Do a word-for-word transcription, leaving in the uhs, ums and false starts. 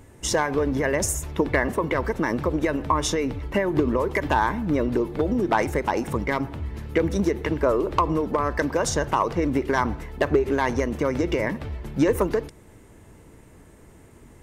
Gonzalez thuộc Đảng Phong trào Cách mạng Công dân o xê theo đường lối cánh tả nhận được bốn mươi bảy phẩy bảy phần trăm. Trong chiến dịch tranh cử, ông Nubar cam kết sẽ tạo thêm việc làm, đặc biệt là dành cho giới trẻ. Giới phân tích